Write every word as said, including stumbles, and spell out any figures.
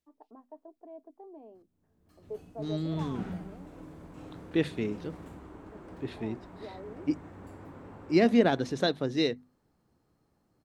marcação preta também. Você fazer hum. a virada, né? Perfeito. Perfeito. É, e, aí... e, e a virada, você sabe fazer?